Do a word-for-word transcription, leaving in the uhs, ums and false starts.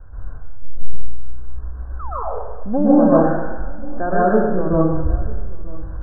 Буково, второй сезон.